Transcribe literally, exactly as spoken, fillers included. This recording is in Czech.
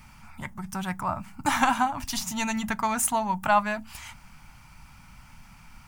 jak bych to řekla, v češtině není takové slovo, právě